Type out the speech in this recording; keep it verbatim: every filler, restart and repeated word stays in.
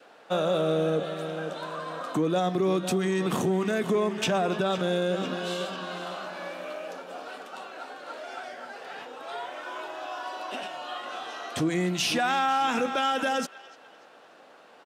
گلم رو تو این خونه گم کردمش، تو این شهر بعد از